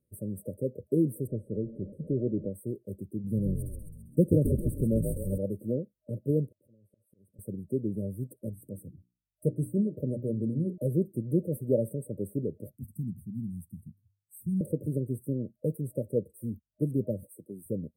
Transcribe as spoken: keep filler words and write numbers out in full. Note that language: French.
Au sein d'une startup, et il faut s'assurer que tout euro dépensé a été bien investi. Dès que l'entreprise commence à avoir des clients, un P M pour prendre en charge ses responsabilités devient vite indispensable. Capucine, premier P M de Mini, ajoute que deux configurations sont possibles pour porter les produits dans une startup. Si l'entreprise en question est une startup qui, dès le départ, se positionne